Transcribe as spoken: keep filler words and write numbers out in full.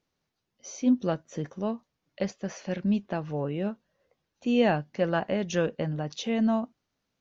Simpla ciklo estas fermita vojo tia ke la eĝoj en la ĉeno